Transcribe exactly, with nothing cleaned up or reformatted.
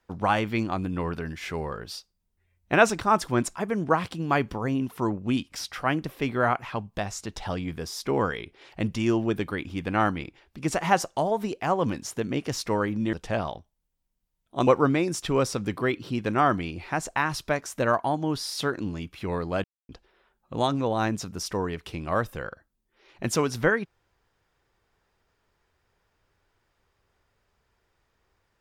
arriving on the northern shores. And as a consequence, I've been racking my brain for weeks trying to figure out how best to tell you this story and deal with the Great Heathen Army, because it has all the elements that make a story near to tell. On what remains to us of the Great Heathen Army has aspects that are almost certainly pure legend, along the lines of the story of King Arthur. And so it's very